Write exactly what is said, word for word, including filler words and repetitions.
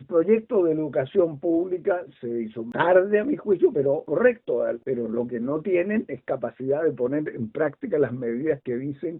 El proyecto de educación pública se hizo tarde a mi juicio, pero correcto, pero lo que no tienen es capacidad de poner en práctica las medidas que dicen